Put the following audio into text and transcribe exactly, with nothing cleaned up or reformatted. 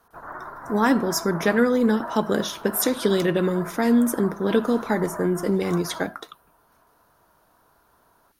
Libels were generally not published but circulated among friends and political partisans in manuscript.